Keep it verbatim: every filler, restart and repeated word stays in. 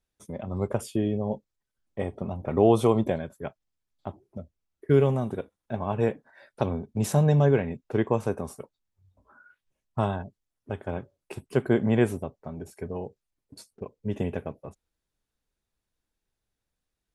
ですね。あの、昔の、えっと、なんか、籠城みたいなやつがあった。空論なんとか、でもあれ、多分に、さんねんまえぐらいに取り壊されたんですよ。はい。だから、結局見れずだったんですけど、ちょっと見てみたかったです。